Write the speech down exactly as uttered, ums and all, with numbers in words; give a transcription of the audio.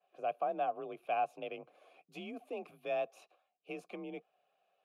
because I find that really fascinating. Do you think that his communication